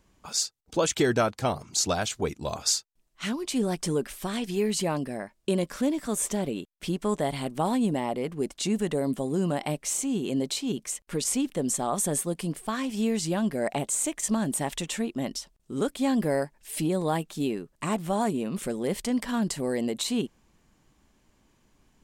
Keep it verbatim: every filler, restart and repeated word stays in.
PlushCare.com slash weight loss. How would you like to look five years younger? In a clinical study, people that had volume added with Juvederm Voluma X C in the cheeks perceived themselves as looking five years younger at six months after treatment. Look younger, feel like you. Add volume for lift and contour in the cheek.